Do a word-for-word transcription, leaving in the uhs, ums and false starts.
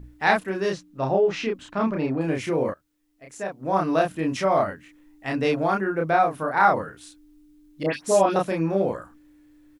After this, the whole ship's company went ashore, except one left in charge, and they wandered about for hours, yet saw nothing more.